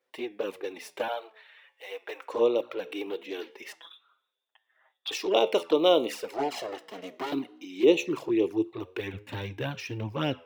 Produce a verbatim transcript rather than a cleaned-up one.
באפגניסטן בין כל הפלגים הג'יהאדיסטיים. בשורה התחתונה אני סבור שלטליבן יש מחויבות כלפי אל קאעידה שנובעת